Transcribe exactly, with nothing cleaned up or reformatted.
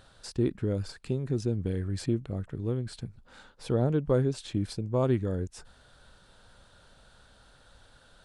state dress, King Kazembe received Doctor Livingstone, surrounded by his chiefs and bodyguards.